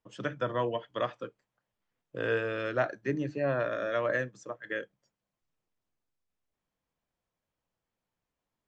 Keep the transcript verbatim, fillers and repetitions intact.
مش هتحضر روّح براحتك. آآ لأ، الدنيا فيها روقان بصراحة جامد.